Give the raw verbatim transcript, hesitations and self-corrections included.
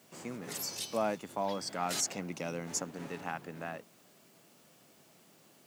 humans. But if all us gods came together and something did happen that